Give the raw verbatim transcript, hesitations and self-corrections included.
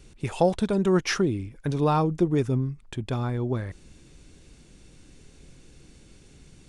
He halted under a tree and allowed the rhythm to die away.